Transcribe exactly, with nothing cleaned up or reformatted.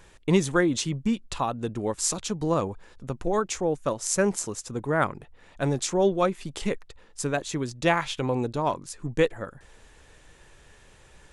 In his rage, he beat Todd the dwarf such a blow that the poor troll fell senseless to the ground, and the troll wife he kicked so that she was dashed among the dogs, who bit her.